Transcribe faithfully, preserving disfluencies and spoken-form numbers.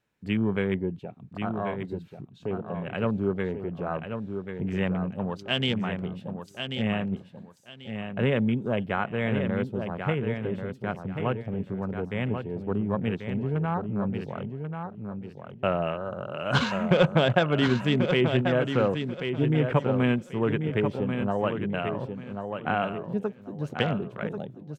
do a very good job. Do a very good job. Say what that means. I don't do a very good job. I don't do a very examining almost any of my patients. Almost any of my patients. And I think immediately I got there, and the nurse was like, "Hey, this patient's got some blood coming through one of the bandages. What do you want me to change it or not?" And I'm just like, "Uh, I haven't even seen the patient yet, so give me a couple minutes to look at the patient, and I'll let you know." And I'll let you know. Just like just bandage, right? Like just